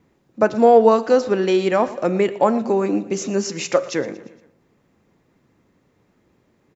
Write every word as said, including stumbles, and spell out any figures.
but more workers were laid off amid ongoing business restructuring.